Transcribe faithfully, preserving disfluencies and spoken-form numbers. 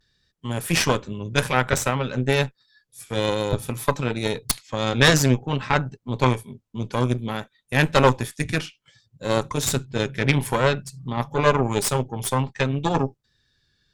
ما فيش وقت انه داخل على كاس العالم للانديه في في الفتره الجايه، فلازم يكون حد متواجد متواجد معاه. يعني انت لو تفتكر آه، قصه كريم فؤاد مع كولر وسام قمصان كان دوره